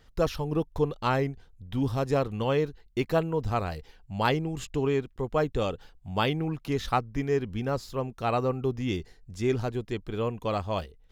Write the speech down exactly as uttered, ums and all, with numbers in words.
ভোক্তা সংরক্ষণ আইন, দুহাজার নয়ের একান্ন ধারায় মাইনুর স্টোরের প্রোপাইটর মাইনুলকে সাত দিনের বিনাশ্রম কারাদণ্ড দিয়ে জেলহাজতে প্রেরণ করা হয়